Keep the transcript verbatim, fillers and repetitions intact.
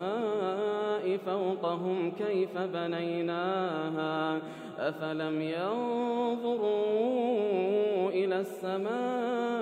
فوقهم كيف بنيناها أفلم ينظروا إلى السماء